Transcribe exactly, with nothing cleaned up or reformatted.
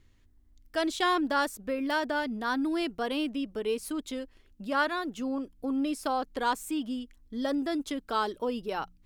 घनश्याम दास बिड़ला दा नानुएं ब'रें दी बरेसू च ञारां जून उन्नी सौ त्रासी गी लंदन च काल होई गेआ।